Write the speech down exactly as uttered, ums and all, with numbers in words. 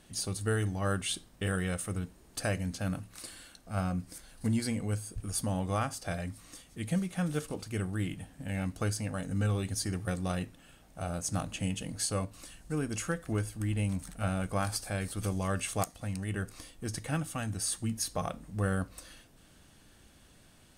So it's a very large area for the tag antenna. Um, when using it with the small glass tag, it can be kind of difficult to get a read. And I'm placing it right in the middle. You can see the red light. Uh, it's not changing. So really the trick with reading uh, glass tags with a large flat plane reader is to kind of find the sweet spot where